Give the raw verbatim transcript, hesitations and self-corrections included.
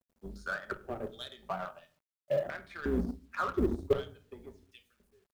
in a product-led environment. I'm curious, how would you describe the biggest differences